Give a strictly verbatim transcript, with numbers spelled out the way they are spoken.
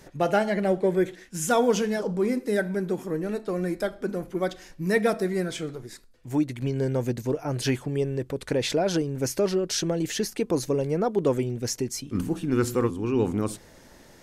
badaniach naukowych z założenia, obojętnie jak będą chronione, to one i tak będą wpływać negatywnie na środowisko. Wójt gminy Nowy Dwór Andrzej Humienny podkreśla, że inwestorzy otrzymali wszystkie pozwolenia na budowę inwestycji. Dwóch inwestorów złożyło wniosek